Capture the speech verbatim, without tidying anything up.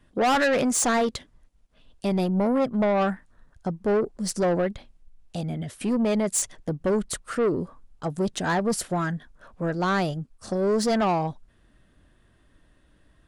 water in sight. In a moment more, a boat was lowered, and in a few minutes the boat's crew, of which I was one, were lying, clothes and all,